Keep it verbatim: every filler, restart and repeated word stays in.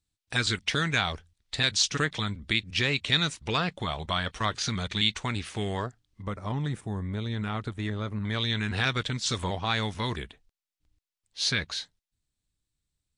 As it turned out, Ted Strickland beat J. Kenneth Blackwell by approximately twenty-four, but only four million out of the eleven million inhabitants of Ohio voted. six.